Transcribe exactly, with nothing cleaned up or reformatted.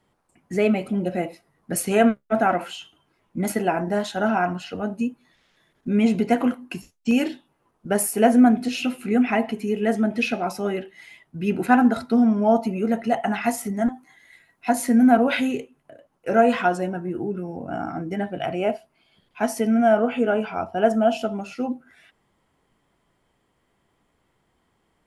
زي ما يكون جفاف، بس هي ما تعرفش. الناس اللي عندها شراهة على المشروبات دي مش بتاكل كتير، بس لازمًا تشرب في اليوم حاجات كتير، لازمًا تشرب عصاير، بيبقوا فعلًا ضغطهم واطي، بيقول لك لأ أنا حاسس إن أنا حاسس إن أنا روحي رايحة زي ما بيقولوا عندنا في الأرياف، حاسس إن أنا روحي رايحة، فلازمًا أشرب مشروب